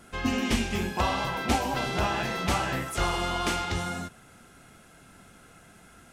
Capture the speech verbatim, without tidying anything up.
一定把我来埋葬。